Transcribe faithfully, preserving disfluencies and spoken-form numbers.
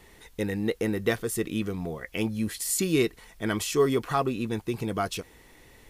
in a, in a deficit even more. And you see it, and I'm sure you're probably even thinking about your